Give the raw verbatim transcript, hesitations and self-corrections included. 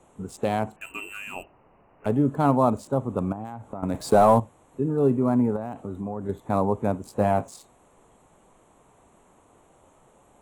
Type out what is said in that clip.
the stats. I do kind of a lot of stuff with the math on Excel. Didn't really do any of that. It was more just kind of looking at the stats.